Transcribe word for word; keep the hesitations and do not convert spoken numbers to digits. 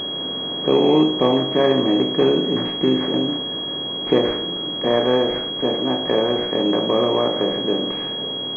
Town Townshire Medical Institution, Chess Terrace, Chestnut Terrace and the Boulevard Residence.